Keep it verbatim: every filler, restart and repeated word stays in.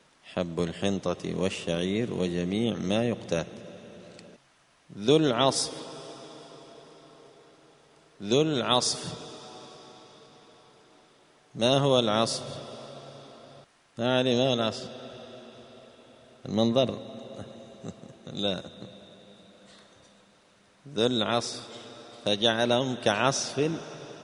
حب الحنطة والشعير وجميع ما يقتات. ذو العصف، ذو العصف، ما هو العصف؟ ما علي، ما هو العصف؟ المنظر لا، ذو العصف فجعلهم كعصف